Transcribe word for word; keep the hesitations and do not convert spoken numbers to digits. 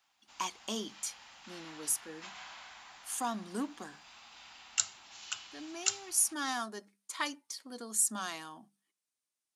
At eight, Luna whispered. From Looper. The mayor smiled a tight little smile.